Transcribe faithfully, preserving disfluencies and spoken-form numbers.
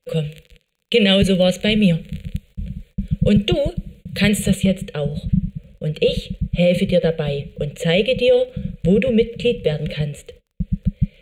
Komm, genauso war es bei mir. Und du kannst das jetzt auch. Und ich helfe dir dabei und zeige dir, wo du Mitglied werden kannst.